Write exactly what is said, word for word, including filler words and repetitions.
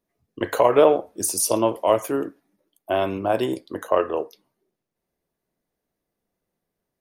McCardell is the son of Arthur and Mattie McCardell.